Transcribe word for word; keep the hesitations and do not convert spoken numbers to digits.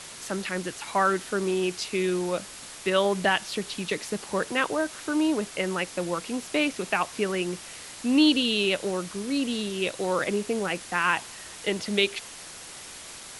sometimes it's hard for me to build that strategic support network for me within like the working space without feeling needy or greedy or anything like that. And to make